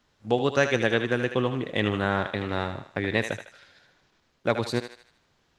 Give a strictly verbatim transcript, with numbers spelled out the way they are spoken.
Bogotá, que es la capital de Colombia, en una, en una avioneta. La cuestión